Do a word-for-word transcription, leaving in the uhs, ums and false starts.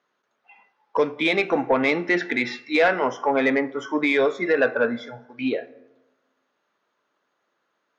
Contiene componentes cristianos con elementos judíos y de la tradición judía.